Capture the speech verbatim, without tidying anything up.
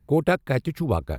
کوٹا کَتہِ چھُ واقعہ؟